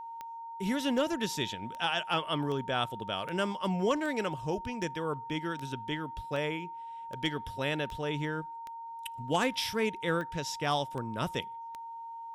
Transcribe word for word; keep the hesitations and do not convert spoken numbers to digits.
Here's another decision I, I'm really baffled about, and I'm I'm wondering and I'm hoping that there are bigger there's a bigger play, a bigger plan at play here. Why trade Eric Paschall for nothing?